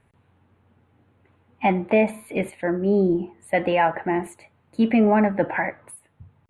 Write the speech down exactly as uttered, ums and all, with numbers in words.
"And this is for me," said the alchemist, keeping one of the parts.